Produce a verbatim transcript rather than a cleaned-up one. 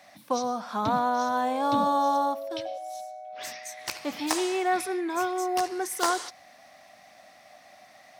for high office. If he doesn't know what massage